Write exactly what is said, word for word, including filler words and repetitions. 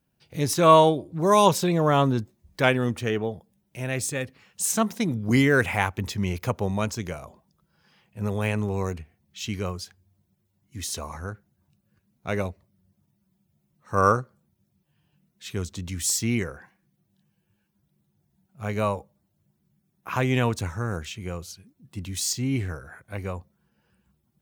And so we're all sitting around the dining room table, and I said, something weird happened to me a couple of months ago. And the landlord, she goes, you saw her? I go, her? She goes, did you see her? I go, how you know it's a her? She goes, did you see her? I go,